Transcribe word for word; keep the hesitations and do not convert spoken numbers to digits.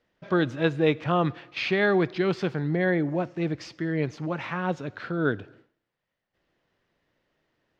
Shepherds, as they come, share with Joseph and Mary what they've experienced, what has occurred.